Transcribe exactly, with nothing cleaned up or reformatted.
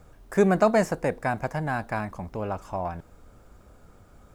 คือมันต้องเป็นสเต็ปการพัฒนาการของตัวละคร